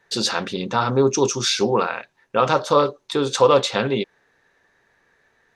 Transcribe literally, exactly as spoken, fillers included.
是产品，他还没有做出实物来，然后他筹就是筹到钱里。